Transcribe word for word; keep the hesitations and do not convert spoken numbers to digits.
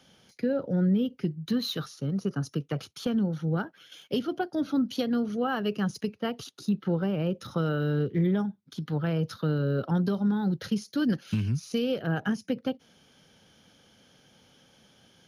qu'on n'est que deux sur scène. C'est un spectacle piano-voix. Et il ne faut pas confondre piano-voix avec un spectacle qui pourrait être euh, lent, qui pourrait être euh, endormant ou tristoun. Mmh. C'est euh, un spectacle